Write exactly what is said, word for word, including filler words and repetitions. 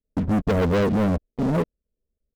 deep dive right now.